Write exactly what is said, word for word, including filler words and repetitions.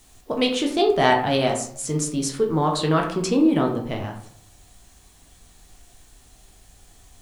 What makes you think that, I asked, since these footmarks are not continued on the path?